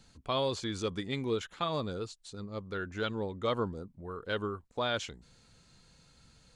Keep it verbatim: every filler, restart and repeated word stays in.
The policies of the English colonists and of their general government were ever clashing.